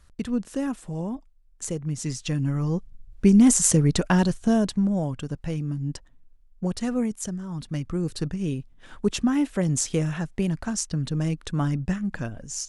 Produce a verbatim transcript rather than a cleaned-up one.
It would therefore, said Missus General, be necessary to add a third more to the payment, whatever its amount may prove to be, which my friends here have been accustomed to make to my bankers.